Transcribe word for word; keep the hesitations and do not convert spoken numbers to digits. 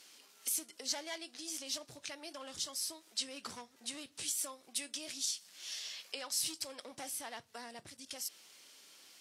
J'allais à l'église, les gens proclamaient dans leurs chansons « Dieu est grand, Dieu est puissant, Dieu guérit ». Et ensuite, on, on passait à la, à la prédication.